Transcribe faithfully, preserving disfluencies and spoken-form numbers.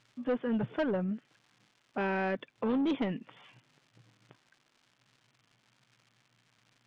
this in the film, but only hints.